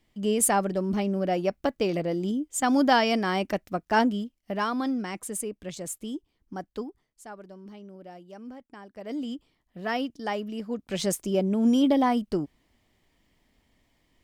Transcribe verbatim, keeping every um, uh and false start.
ಗೆ ಸಾವಿರದ ಒಂಬೈನೂರ ಎಪ್ಪತ್ತೇಳರಲ್ಲಿ ಸಮುದಾಯ ನಾಯಕತ್ವಕ್ಕಾಗಿ ರಾಮನ್ ಮ್ಯಾಗ್ಸೆಸೆ ಪ್ರಶಸ್ತಿ ಮತ್ತು ಸಾವಿರದ ಒಂಬೈನೂರ ಎಂಬತ್ತ್ನಾಲ್ಕರಲ್ಲಿ ರೈಟ್ ಲೈವ್ಲಿಹುಡ್ ಪ್ರಶಸ್ತಿಯನ್ನು ನೀಡಲಾಯಿತು.